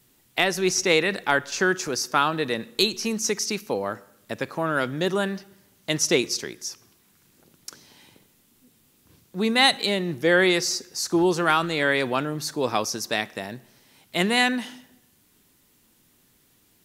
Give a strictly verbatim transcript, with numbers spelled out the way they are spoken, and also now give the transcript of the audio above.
As we stated, our church was founded in eighteen sixty-four at the corner of Midland and State Streets. We met in various schools around the area, one-room schoolhouses back then, and then